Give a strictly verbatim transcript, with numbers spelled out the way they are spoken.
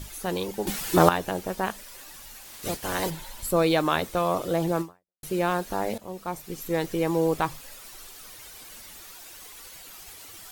niin kun mä laitan tätä jotain soijamaitoa lehmänmaitoa sijaan tai on kasvissyöntiä ja muuta.